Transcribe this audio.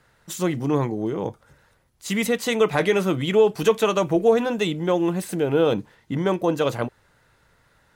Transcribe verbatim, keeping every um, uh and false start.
수석이 무능한 거고요. 집이 새 채인 걸 발견해서 위로 부적절하다고 보고했는데 임명을 했으면은 임명권자가 잘못